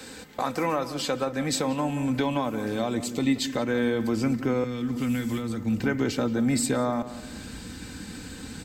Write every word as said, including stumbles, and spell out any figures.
Antrenorul a spus și a dat demisia, un om de onoare, Alex Pelici, care, văzând că lucrurile nu evoluează cum trebuie, și-a demisia